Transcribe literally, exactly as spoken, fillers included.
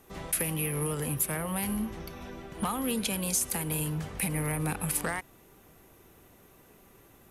friendly rural environment, Mount Rinjani stunning panorama of rock